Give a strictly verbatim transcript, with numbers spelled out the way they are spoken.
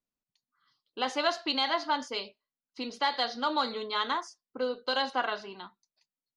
Les seves pinedes van ser, fins dates no molt llunyanes, productores de resina.